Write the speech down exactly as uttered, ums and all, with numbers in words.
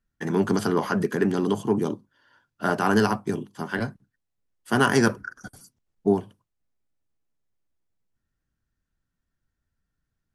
يعني ممكن مثلا لو حد كلمني يلا نخرج يلا، آه تعالى نلعب يلا، فاهم حاجه؟ فانا عايز ابقى. قول.